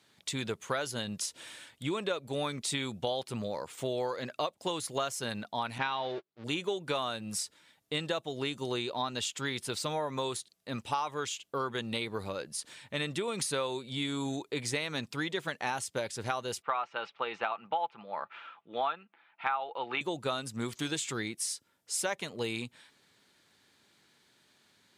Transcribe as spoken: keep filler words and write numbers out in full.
to the present, you end up going to Baltimore for an up-close lesson on how legal guns end up illegally on the streets of some of our most impoverished urban neighborhoods. And in doing so, you examine three different aspects of how this process plays out in Baltimore. One, how illegal guns move through the streets. Secondly,